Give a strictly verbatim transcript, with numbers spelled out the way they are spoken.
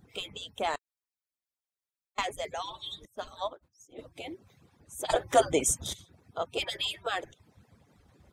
Teddy can has a long sound, so you can circle this. Okay, ನಾನು ಏನು ಮಾಡ್ತೀನಿ